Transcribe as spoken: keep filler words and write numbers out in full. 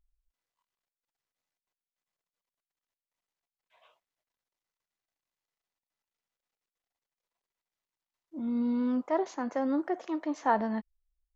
Hum, interessante, eu nunca tinha pensado, né?